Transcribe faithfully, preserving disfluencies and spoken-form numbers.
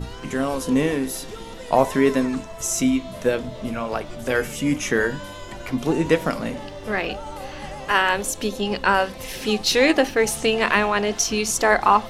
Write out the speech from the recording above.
Journals news, all three of them see the, you know, like their future completely differently. Right. Um, speaking of the future, the first thing I wanted to start off